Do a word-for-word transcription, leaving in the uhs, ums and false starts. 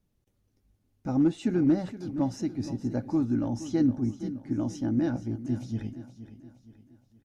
Par monsieur le maire qui pensait que c'était à cause de l'ancienne politique que l'ancien maire avait été viré.